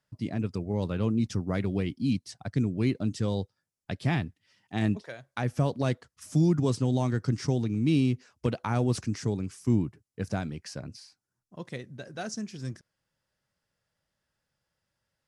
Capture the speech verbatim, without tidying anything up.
the end of the world. I don't need to right away eat. I can wait until I can. And okay. I felt like food was no longer controlling me, but I was controlling food, if that makes sense. Okay, Th- that's interesting.